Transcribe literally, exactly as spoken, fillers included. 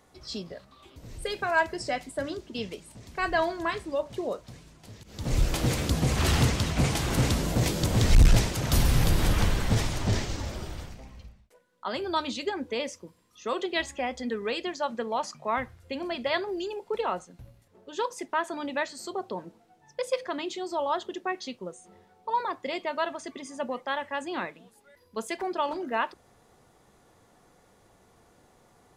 divertida. Sem falar que os chefes são incríveis, cada um mais louco que o outro. Além do nome gigantesco, Schrodinger's Cat and the Raiders of the Lost Quark tem uma ideia no mínimo curiosa. O jogo se passa no universo subatômico, especificamente em um zoológico de partículas. Rolou uma treta e agora você precisa botar a casa em ordem. Você controla um gato